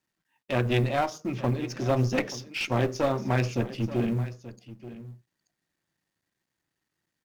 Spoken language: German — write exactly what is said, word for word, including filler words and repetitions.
er den ersten von insgesamt sechs Schweizer Meistertiteln.